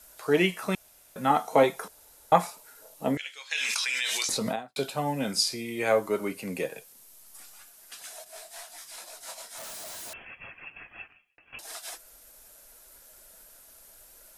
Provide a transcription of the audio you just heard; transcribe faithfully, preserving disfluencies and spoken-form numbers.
pretty clean, but not quite clean enough. I'm going to go ahead and clean it with some acetone and see how good we can get it.